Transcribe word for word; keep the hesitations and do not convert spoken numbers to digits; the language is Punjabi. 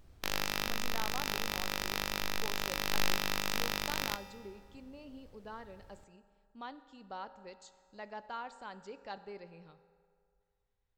ਮਹਿਲਾਵਾਂ ਦੇ ਹੌਸਲੇ, ਕੌਸ਼ਲ ਅਤੇ ਯੋਗਤਾ ਨਾਲ ਜੁੜੇ ਕਿੰਨੇ ਹੀ ਉਦਾਹਰਣ ਅਸੀਂ ਮਨ ਕੀ ਬਾਤ ਵਿੱਚ ਲਗਾਤਾਰ ਸਾਂਝੇ ਕਰਦੇ ਰਹੇ ਹਾਂ।